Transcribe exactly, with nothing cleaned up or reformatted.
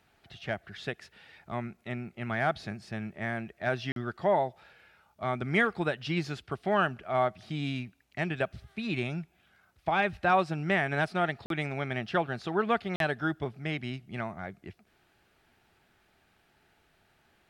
to chapter six um, in, in my absence. And, and as you recall, uh, the miracle that Jesus performed, uh, he ended up feeding five thousand men, and that's not including the women and children. So we're looking at a group of maybe, you know, I, if